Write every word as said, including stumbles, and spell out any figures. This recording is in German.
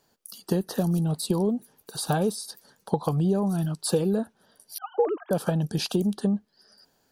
Die Determination, das heißt Programmierung einer Zelle auf einen bestimmten